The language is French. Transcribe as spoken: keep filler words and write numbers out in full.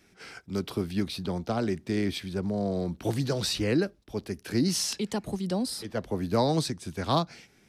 Notre vie occidentale était suffisamment providentielle, protectrice. État-providence. État-providence, et cetera.